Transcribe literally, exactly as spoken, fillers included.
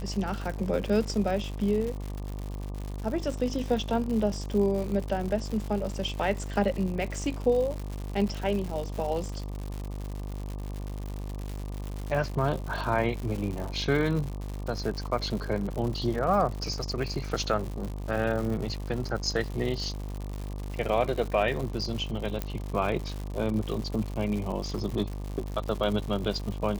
bisschen nachhaken wollte. Zum Beispiel, habe ich das richtig verstanden, dass du mit deinem besten Freund aus der Schweiz gerade in Mexiko ein Tiny House baust? Erstmal, hi Melina. Schön, dass wir jetzt quatschen können. Und ja, das hast du richtig verstanden. Ähm, ich bin tatsächlich gerade dabei und wir sind schon relativ weit äh, mit unserem Tiny House. Also ich bin gerade dabei, mit meinem besten Freund